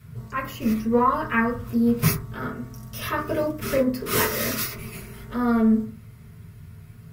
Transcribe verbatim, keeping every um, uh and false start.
Actually draw out the um, capital print letter. Um,